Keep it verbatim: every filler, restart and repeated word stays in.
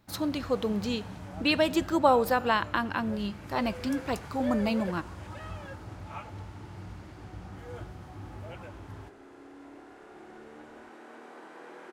सन्देह दं दि बेबायदि गोबाव जाब्ला आं आंनि कानेक्टिं फ्लाइटखौ मोन्नाय नङा।